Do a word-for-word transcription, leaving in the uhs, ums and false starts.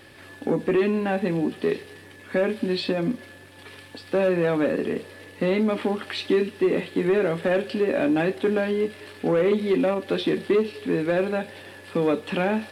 og brynna þeim úti, hvernig sem stæði á veðri. Heimafólk skyldi ekki vera á ferli að næturlagi og eigi láta sér bylt við verða þó að trað